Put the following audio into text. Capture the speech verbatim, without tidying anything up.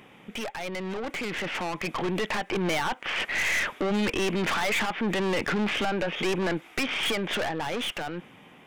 die einen Nothilfefonds gegründet hat im März, um eben freischaffenden Künstlern das Leben ein bisschen zu erleichtern.